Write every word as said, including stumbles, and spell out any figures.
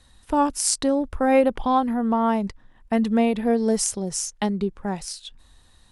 Thoughts still preyed upon her mind and made her listless and depressed.